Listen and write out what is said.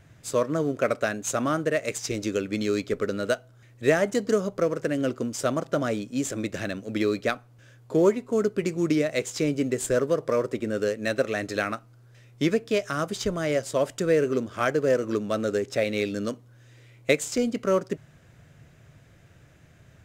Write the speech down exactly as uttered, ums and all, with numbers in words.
സ്വർണവും കടത്താൻ സമാന്തര എക്സ്ചേഞ്ചുകൾ വിനിയോഗിക്കപ്പെടുന്നത്. രാജ്യദ്രോഹ പ്രവർത്തനങ്ങൾക്കും സമർത്ഥമായി ഈ സംവിധാനം ഉപയോഗിക്കാം. കോഴിക്കോട് പിടികൂടിയ എക്സ്ചേഞ്ചിന്റെ സെർവർ പ്രവർത്തിക്കുന്നത് നെതർലാൻഡിലാണ്. ഇവയ്ക്ക് ആവശ്യമായ സോഫ്റ്റ്വെയറുകളും ഹാർഡ്വെയറുകളും വന്നത് ചൈനയിൽ നിന്നും. എക്സ്ചേഞ്ച് പ്രവർത്തി